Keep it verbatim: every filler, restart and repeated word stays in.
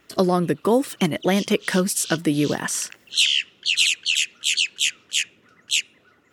along the Gulf and Atlantic coasts of the U S